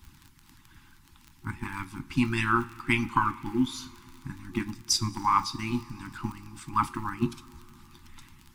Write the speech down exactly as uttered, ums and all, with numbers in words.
I have a P emitter creating particles, and they're given some velocity, and they're coming from left to right.